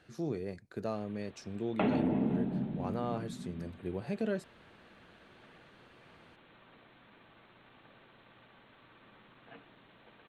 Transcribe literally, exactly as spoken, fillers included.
후에 그다음에 중독이나 이런 거를 완화할 수 있는 그리고 해결할 수